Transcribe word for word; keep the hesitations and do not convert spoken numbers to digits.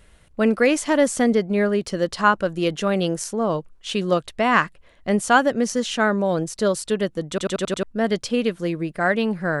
When Grace had ascended nearly to the top of the adjoining slope, she looked back and saw that Missus Charmon still stood at the door, meditatively regarding her.